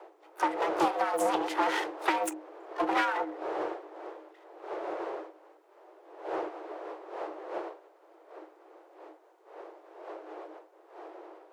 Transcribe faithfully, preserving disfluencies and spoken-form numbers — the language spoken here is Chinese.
什么电动自行车、单车，我不知道。